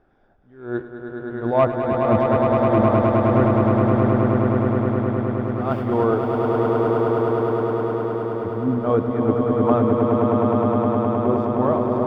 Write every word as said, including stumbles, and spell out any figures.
You're, you're locked in a contract. It's not your... You know at the end of the month, go somewhere else.